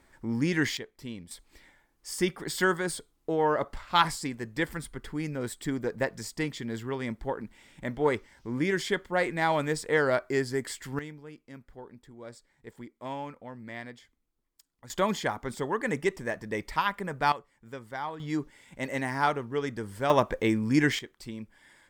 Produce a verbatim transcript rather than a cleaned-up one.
leadership teams. Secret Service or a posse, the difference between those two, that, that distinction is really important. And boy, leadership right now in this era is extremely important to us if we own or manage a stone shop. And so we're going to get to that today, talking about the value and, and how to really develop a leadership team